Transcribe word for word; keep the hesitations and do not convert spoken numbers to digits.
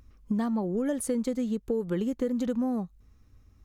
நாம ஊழல் செஞ்சது இப்போ வெளிய தெரிஞ்சிடுமோ?